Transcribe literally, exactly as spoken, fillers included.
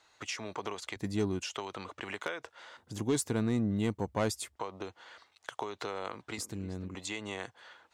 почему подростки это делают, что в этом их привлекает. С другой стороны, не попасть под какое-то пристальное наблюдение